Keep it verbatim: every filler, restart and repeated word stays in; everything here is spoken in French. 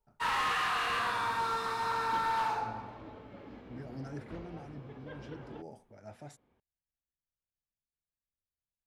Mais on arrive quand même à aller manger dehors, quoi, la face.